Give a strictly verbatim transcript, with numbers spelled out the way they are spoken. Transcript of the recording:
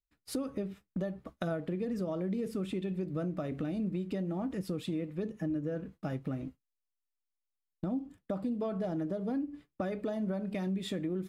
So if that uh, trigger is already associated with one pipeline, we cannot associate with another pipeline. Now, talking about the another one, pipeline run can be scheduled